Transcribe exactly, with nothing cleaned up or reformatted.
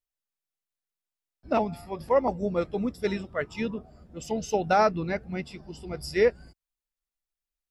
Não, de forma alguma. Eu estou muito feliz no partido. Eu sou um soldado, né, como a gente costuma dizer.